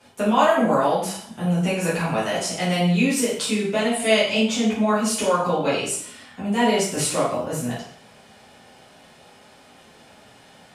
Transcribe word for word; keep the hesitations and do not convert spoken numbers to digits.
the modern world and the things that come with it, and then use it to benefit ancient, more historical ways. I mean, that is the struggle, isn't it?